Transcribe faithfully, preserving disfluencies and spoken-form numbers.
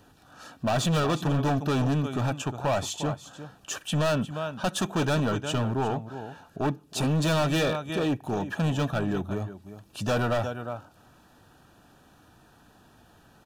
마시멜로가 동동 떠있는 그 핫초코 아시죠? 춥지만 핫초코에 대한 열정으로 옷 쟁쟁하게 껴입고 편의점 가려고요. 기다려라.